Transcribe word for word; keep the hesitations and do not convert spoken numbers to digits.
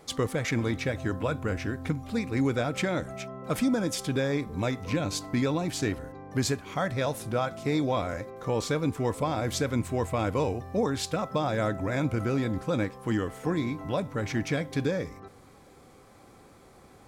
Professionally check your blood pressure completely without charge. A few minutes today might just be a lifesaver. Visit heart health dot k y, call seven four five, seven four five zero, or stop by our Grand Pavilion Clinic for your free blood pressure check today.